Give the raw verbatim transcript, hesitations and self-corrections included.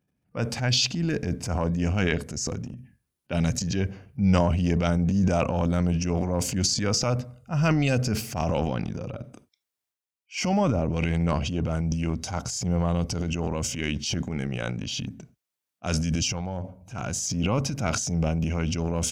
و تشکیل اتحادیه‌های اقتصادی. در نتیجه ناحیه بندی در عالم جغرافی و سیاست اهمیت فراوانی دارد. شما درباره ناحیه بندی و تقسیم مناطق جغرافیایی چگونه می‌اندیشید؟ از دید شما تأثیرات تقسیم بندی های جغرافی